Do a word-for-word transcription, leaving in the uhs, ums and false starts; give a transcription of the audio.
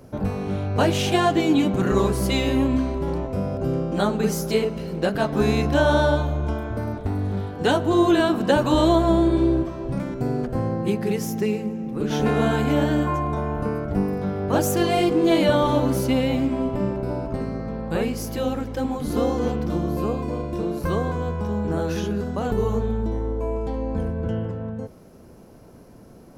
Пощады не просим, нам бы степь до копыта, да пуля вдогон и кресты вышивает. Последняя осень по истертому золоту, золоту, золоту наших погон.